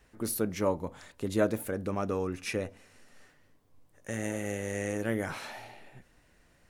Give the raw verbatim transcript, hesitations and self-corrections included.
questo gioco, che il gelato è freddo ma dolce. Eh, raga,